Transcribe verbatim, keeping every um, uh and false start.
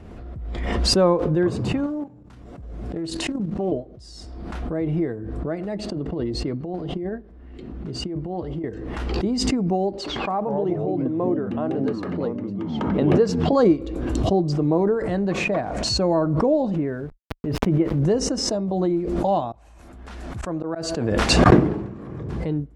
So there's two, there's two bolts right here, right next to the pulley. You see a bolt here, you see a bolt here. These two bolts probably hold the motor onto this plate. And this plate holds the motor and the shaft. So our goal here is to get this assembly off from the rest of it and